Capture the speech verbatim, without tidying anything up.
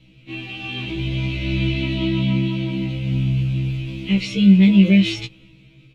I've seen many rest